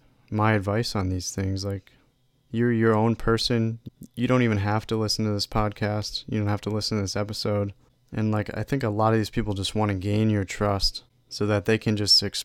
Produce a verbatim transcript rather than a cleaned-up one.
my advice on these things. Like, you're your own person. You don't even have to listen to this podcast. You don't have to listen to this episode. And like, I think a lot of these people just want to gain your trust so that they can just express